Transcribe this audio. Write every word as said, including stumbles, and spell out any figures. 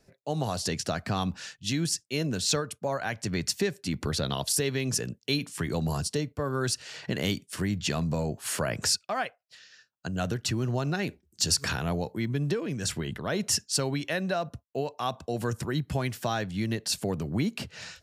Omaha Steaks dot com. Juice in the search bar activates fifty percent off savings and eight free Omaha Steak Burgers and eight free Jumbo Franks. All right, another two in one night. Just kind of what we've been doing this week, right? So we end up up over three point five units for the week.